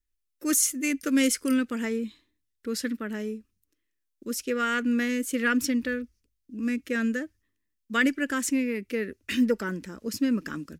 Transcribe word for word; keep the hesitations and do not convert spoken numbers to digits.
कुछ दिन तो मैं स्कूल में पढ़ाई, ट्यूशन पढ़ाई। उसके बाद मैं श्री राम सेंटर में के अंदर वाणी प्रकाश के, के दुकान था, उसमें मैं काम करती